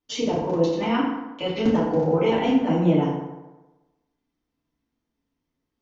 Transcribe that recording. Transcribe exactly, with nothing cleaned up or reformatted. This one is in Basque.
Sirako esnea, ergendako orearen gainera.